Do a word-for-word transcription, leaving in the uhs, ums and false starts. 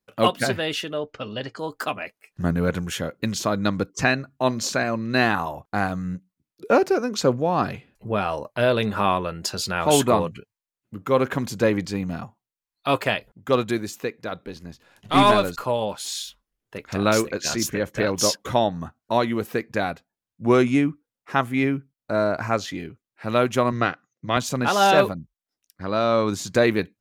Okay. Observational political comic. My new Edinburgh show, Inside Number ten, on sale now. Um, I don't think so. Why? Well, Erling Haaland has now Hold scored. On. We've got to come to David's email. Okay. We've got to do this Thick Dad business. Email oh, of us. course. Thick dads, Hello thick at dads, c p f p l dot com. Are you a thick dad? Were you? Have you? Uh, has you? Hello, John and Matt. My son is Hello. seven. Hello, this is David.